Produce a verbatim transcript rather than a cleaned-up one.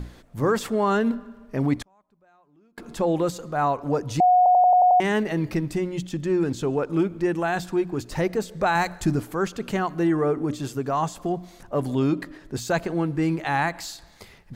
Verse one, and we talked about, Luke told us about what Jesus began and continues to do. And so what Luke did last week was take us back to the first account that he wrote, which is the Gospel of Luke, the second one being Acts.